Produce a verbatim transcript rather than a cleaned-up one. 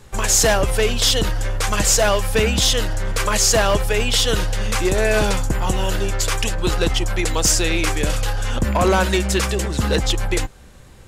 My salvation, my salvation, my salvation. Yeah, all I need to do is let you be my savior. All I need to do is let you be